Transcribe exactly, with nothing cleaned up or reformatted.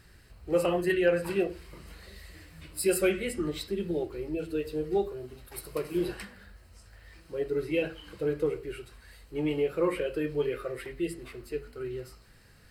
На самом деле я разделил все свои песни на четыре блока, и между этими блоками будут выступать люди, мои друзья, которые тоже пишут не менее хорошие, а то и более хорошие песни, чем те, которые я